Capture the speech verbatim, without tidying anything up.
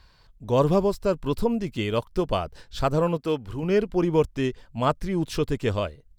গর্ভাবস্থার প্রথম দিকে রক্তপাত সাধারণত ভ্রূণের পরিবর্তে মাতৃ উৎস থেকে হয়।